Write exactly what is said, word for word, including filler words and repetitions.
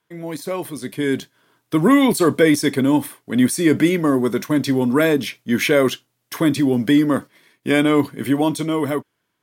Myself as a kid, the rules are basic enough. When you see a Beamer with a twenty-one reg, you shout, twenty-one Beamer. Yeah, no, if you want to know how